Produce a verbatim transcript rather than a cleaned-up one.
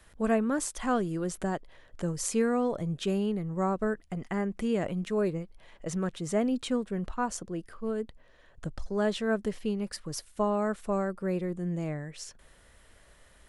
What I must tell you is that though Cyril and Jane and Robert and Anthea enjoyed it as much as any children possibly could, the pleasure of the Phoenix was far, far greater than theirs.